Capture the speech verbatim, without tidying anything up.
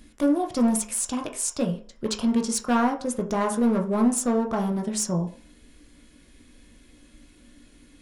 They lived in this ecstatic state which can be described as the dazzling of one soul by another soul.